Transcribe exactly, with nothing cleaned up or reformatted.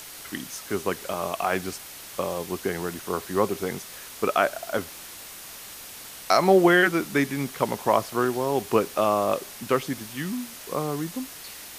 tweets because like uh, I just uh, was getting ready for a few other things, but I I've, I'm aware that they didn't come across very well. But uh, Darcy, did you uh, read them?